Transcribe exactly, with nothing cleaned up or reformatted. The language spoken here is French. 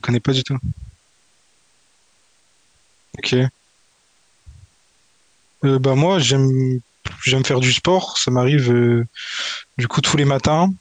Je connais pas du tout. Ok. Euh, bah moi, j'aime j'aime faire du sport. Ça m'arrive euh, du coup tous les matins.